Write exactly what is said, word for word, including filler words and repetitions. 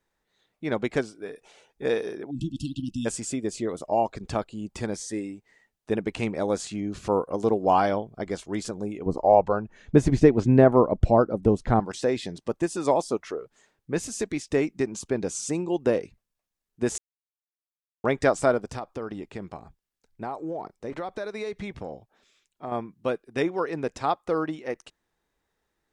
You know, because uh, uh, when people talked about the S E C this year, it was all Kentucky, Tennessee. Then it became L S U for a little while. I guess recently it was Auburn. Mississippi State was never a part of those conversations. But this is also true. Mississippi State didn't spend a single day this ranked outside of the top thirty at KenPom. Not one. They dropped out of the A P poll. Um, but they were in the top thirty at